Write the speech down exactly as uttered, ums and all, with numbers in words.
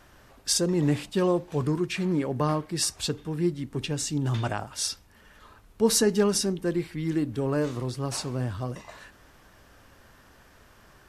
se mi nechtělo po doručení obálky s předpovědí počasí na mráz. Poseděl jsem tedy chvíli dole v rozhlasové hale.